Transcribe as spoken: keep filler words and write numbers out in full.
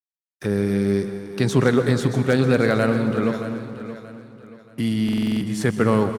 eh, que en su, reloj, en su cumpleaños le regalaron un reloj. Y dice, pero